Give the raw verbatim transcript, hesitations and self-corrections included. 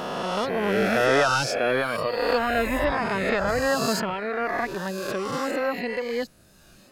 cada día más, cada día mejor. Como nos dice la canción, ha venido José Manuel Orra, que me ha dicho, ¿cómo te veo gente muy